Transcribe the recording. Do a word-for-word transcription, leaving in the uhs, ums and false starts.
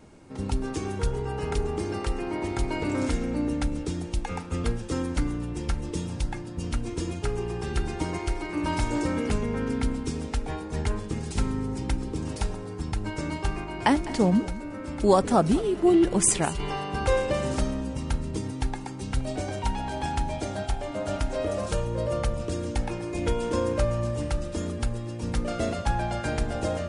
أنتم وطبيب الأسرة.